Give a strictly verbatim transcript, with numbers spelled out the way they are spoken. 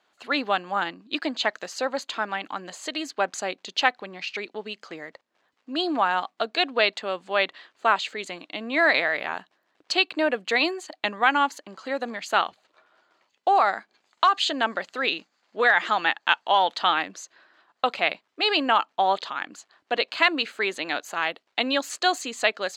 three one one, you can check the service timeline on the city's website to check when your street will be cleared. Meanwhile, a good way to avoid flash freezing in your area, take note of drains and runoffs and clear them yourself. Or, option number three, wear a helmet at all times. Okay, maybe not all times, but it can be freezing outside, and you'll still see cyclists